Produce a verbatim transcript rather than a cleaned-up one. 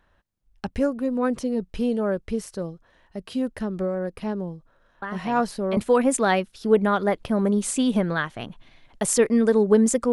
A pilgrim wanting a pin or a pistol, a cucumber or a camel, laughing. A house or... And for his life, he would not let Kilmeny see him laughing. A certain little whimsical